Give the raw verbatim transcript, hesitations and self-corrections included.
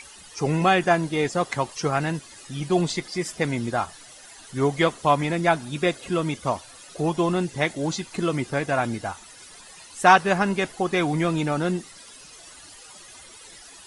종말 단계에서 격추하는 이동식 시스템입니다. 요격 범위는 약 이백 킬로미터, 고도는 백오십 킬로미터에 달합니다. 사드 한 개 포대 운영 인원은